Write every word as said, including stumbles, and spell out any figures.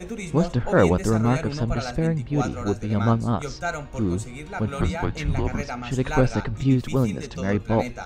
was to her what the remark of some despairing beauty would be among us, who, when pushed by two lovers, should express a confused willingness to marry both.